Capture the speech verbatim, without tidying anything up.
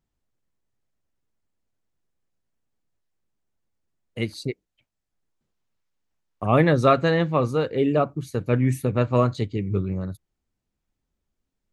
E, şey, aynen zaten en fazla elli altmış sefer yüz sefer falan çekebiliyordun yani.